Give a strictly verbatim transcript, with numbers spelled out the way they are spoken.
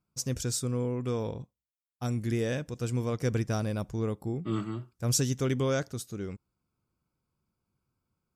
vlastně přesunul do Anglie, potažmo Velké Británie na půl roku. Mm-hmm. Tam se ti to líbilo jak to studium?